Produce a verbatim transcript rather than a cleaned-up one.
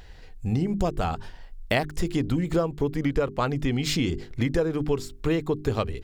নিম পাতা এক থেকে দুই গ্রাম প্রতি লিটার পানিতে মিশিয়ে লিটারের উপর স্প্রে করতে হবে।